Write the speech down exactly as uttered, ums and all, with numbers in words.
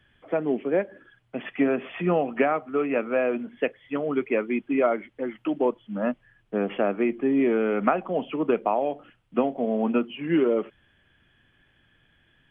à nos frais. Parce que si on regarde, là, il y avait une section là, qui avait été ajoutée au bâtiment. Euh, ça avait été euh, mal construit au départ. Donc, on a dû... Euh,